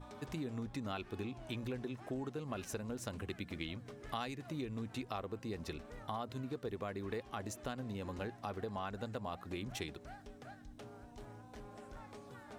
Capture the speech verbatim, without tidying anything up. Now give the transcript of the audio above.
ആയിരത്തി എണ്ണൂറ്റി നാൽപ്പതിൽ ഇംഗ്ലണ്ടിൽ കൂടുതൽ മത്സരങ്ങൾ സംഘടിപ്പിക്കുകയും ആയിരത്തി എണ്ണൂറ്റി അറുപത്തിയഞ്ചിൽ ആധുനിക പരിപാടിയുടെ അടിസ്ഥാന നിയമങ്ങൾ അവിടെ മാനദണ്ഡമാക്കുകയും ചെയ്തു.